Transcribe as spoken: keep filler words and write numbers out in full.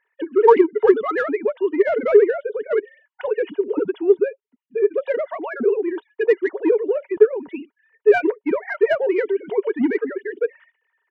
before you before you live on there, I think what tools do you have to evaluate your assets? Like I would call attention to one of the tools that, that let's say about frontline or middle leaders that they frequently overlook is their own team. Yeah, you, you don't have to have all the answers and points that you make from your experience, but